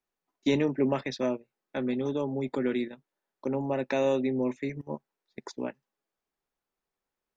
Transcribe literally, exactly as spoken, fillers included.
Tiene un plumaje suave, a menudo muy colorido, con un marcado dimorfismo sexual.